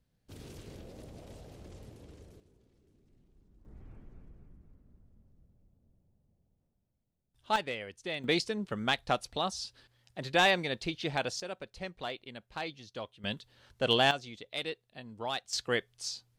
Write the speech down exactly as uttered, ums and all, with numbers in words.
Hi there, it's Dan Beeston from Mac Tuts Plus, and today I'm going to teach you how to set up a template in a Pages document that allows you to edit and write scripts.